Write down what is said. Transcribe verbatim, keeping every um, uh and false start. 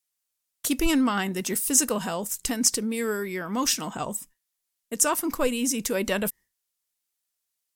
Keeping in mind that your physical health tends to mirror your emotional health, it's often quite easy to identify